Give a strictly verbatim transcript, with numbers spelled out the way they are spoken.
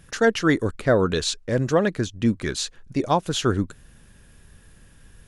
treachery or cowardice, Andronicus Ducas, the officer who